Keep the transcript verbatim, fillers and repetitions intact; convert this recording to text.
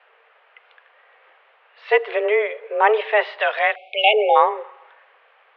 Cette venue manifesterait pleinement